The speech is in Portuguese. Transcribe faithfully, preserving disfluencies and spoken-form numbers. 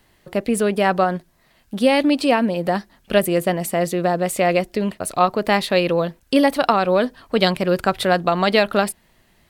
Epizódjában Guilherme de Almeida, brazil zeneszerzővel beszélgettünk az alkotásairól, illetve arról, hogyan került kapcsolatba a magyar klassz